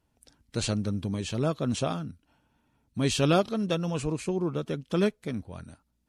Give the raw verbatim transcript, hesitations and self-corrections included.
Tasandan to may salakan saan? May salakan da no masursuro dati agtalek ken kuana.